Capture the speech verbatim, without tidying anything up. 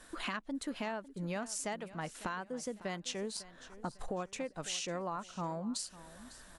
You happen to have in your set of My Father's Adventures a portrait of Sherlock Holmes?